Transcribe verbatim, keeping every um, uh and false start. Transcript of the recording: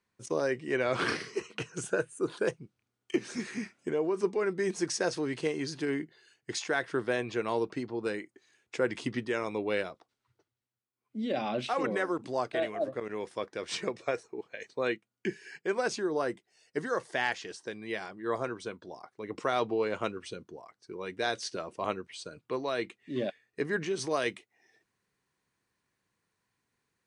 It's like, you know, because that's the thing. You know, what's the point of being successful if you can't use it to extract revenge on all the people that tried to keep you down on the way up? Yeah, sure. I would never block anyone for coming to a fucked up show, by the way. Like, unless you're like, if you're a fascist, then yeah, you're one hundred percent blocked. Like a Proud Boy, one hundred percent blocked. Like that stuff, one hundred percent. But like, yeah, if you're just like,